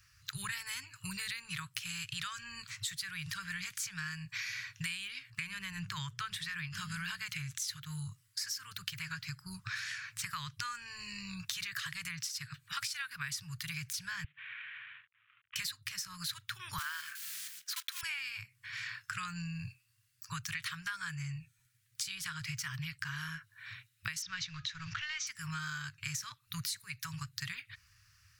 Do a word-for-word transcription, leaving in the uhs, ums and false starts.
올해는 오늘은 이렇게 이런 주제로 인터뷰를 했지만 내일 내년에는 또 어떤 주제로 인터뷰를 하게 될지 저도 스스로도 기대가 되고 제가 어떤 길을 가게 될지 제가 확실하게 말씀 못 드리겠지만 계속해서 그 소통과 소통의 그런 것들을 담당하는 지휘자가 되지 않을까. 말씀하신 것처럼 클래식 음악에서 놓치고 있던 것들을